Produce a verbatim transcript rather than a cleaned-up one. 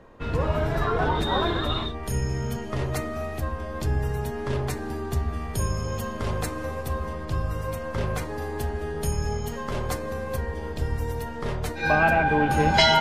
બહાર આ ઢોલ છે.